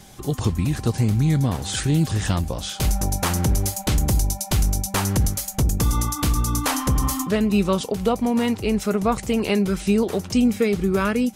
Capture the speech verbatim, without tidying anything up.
opgebiecht dat hij meermaals vreemd gegaan was. Wendy was op dat moment in verwachting en beviel op tien februari